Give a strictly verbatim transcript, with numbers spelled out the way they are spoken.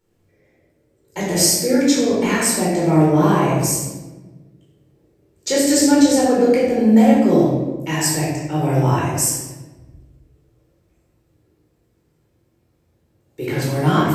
at the spiritual aspect of our lives, just as much as I would look at the medical aspect of our lives. Because we're not